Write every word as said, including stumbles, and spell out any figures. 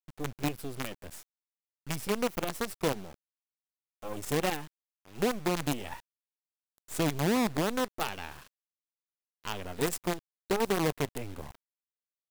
cumplir sus metas, diciendo frases como: hoy será muy buen día, soy muy bueno para, agradezco todo lo que tengo.